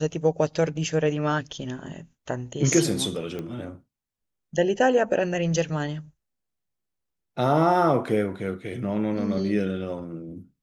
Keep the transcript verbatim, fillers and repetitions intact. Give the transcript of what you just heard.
tipo quattordici ore di macchina, è In che senso tantissimo. dalla Germania? Dall'Italia per andare in Germania. Ah, ok, ok, ok. No, no, no, no, lì eh, Mhm. no.